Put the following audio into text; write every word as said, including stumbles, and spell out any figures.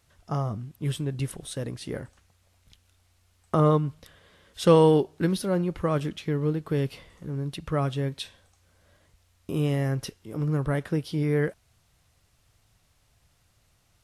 um, using the default settings here. Um, so let me start a new project here really quick. An empty project, and I'm gonna right click here.